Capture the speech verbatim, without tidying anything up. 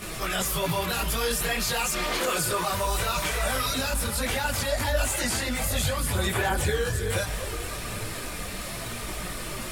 Moja swoboda to jest ten czas, to jest nowa moda. Na co czekacie? Elastycznie mi coś ostro i bracie.